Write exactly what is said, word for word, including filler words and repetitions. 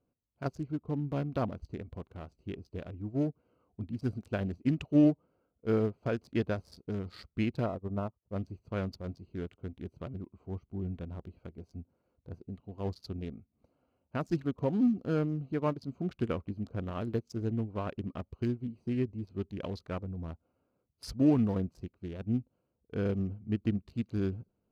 Herzlich willkommen beim Damals T M Podcast. Hier ist der Ayuvo und dies ist ein kleines Intro. Äh, falls ihr das äh, später, also nach zweitausendzweiundzwanzig hört, könnt ihr zwei Minuten vorspulen, dann habe ich vergessen, das Intro rauszunehmen. Herzlich willkommen. Ähm, hier war ein bisschen Funkstille auf diesem Kanal. Letzte Sendung war im April, wie ich sehe. Dies wird die Ausgabe Nummer zweiundneunzig werden, ähm, mit dem Titel